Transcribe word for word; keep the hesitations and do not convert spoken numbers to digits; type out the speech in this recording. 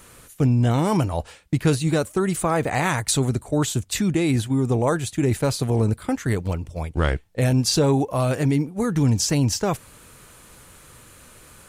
phenomenal because you got thirty-five acts over the course of two days. We were the largest two-day festival in the country at one point. Right. And so, uh, I mean, we're doing insane stuff.